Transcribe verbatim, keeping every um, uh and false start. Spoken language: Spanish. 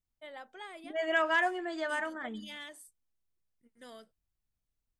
en la playa Me drogaron y me y tú llevaron ahí. tenías, no,